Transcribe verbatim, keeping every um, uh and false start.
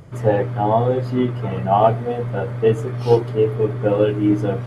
Technology can augment the physical capabilities of